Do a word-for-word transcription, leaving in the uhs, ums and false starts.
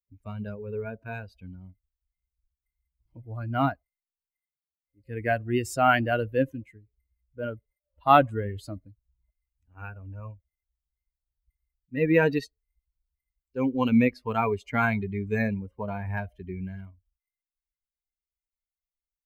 and find out whether I passed or not. Why not? You could have got reassigned out of infantry, been a padre or something. I don't know. Maybe I just don't want to mix what I was trying to do then with what I have to do now.